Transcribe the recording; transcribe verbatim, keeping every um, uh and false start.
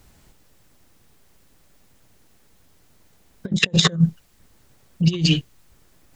अच्छा, अच्छा। जी, जी।